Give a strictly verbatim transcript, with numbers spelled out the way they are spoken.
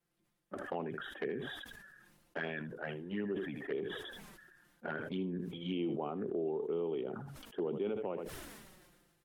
a phonics test and a numeracy test uh, in year one or earlier to identify